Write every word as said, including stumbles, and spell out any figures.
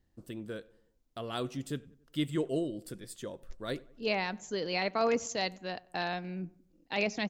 something that allowed you to give your all to this job, right? Yeah, absolutely. I've always said that, um, I guess when I